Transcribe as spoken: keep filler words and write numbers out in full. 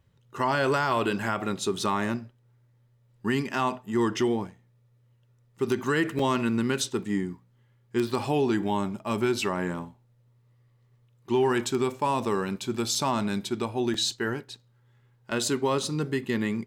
Cry aloud, inhabitants of Zion. Ring out your joy. For the great one in the midst of you is the Holy One of Israel. Glory to the Father, and to the Son, and to the Holy Spirit, as it was in the beginning,